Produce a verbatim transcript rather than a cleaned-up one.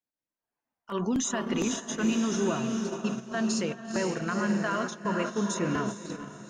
Alguns setrills són inusuals i poden ser o bé ornamentals o bé funcionals.